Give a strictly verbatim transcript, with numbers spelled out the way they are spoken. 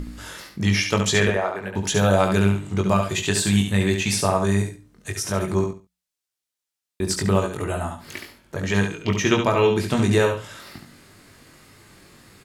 Když tam přijede Jágr, nebo přijel Jágr v dobách ještě svý největší slávy extraligu, vždycky byla vyprodaná. Takže určitou paralelu bych tam viděl.